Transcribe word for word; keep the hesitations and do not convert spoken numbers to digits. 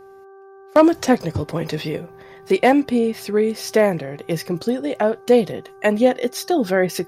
From a technical point of view, the M P three standard is completely outdated, and yet it's still very significant.